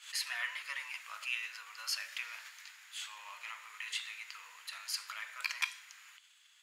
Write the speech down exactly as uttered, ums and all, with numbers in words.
इसमें ऐड नहीं करेंगे, बाकी ये ज़बरदस्त एक्टिव है। सो अगर आपको वीडियो अच्छी लगी तो चैनल सब्सक्राइब करते हैं।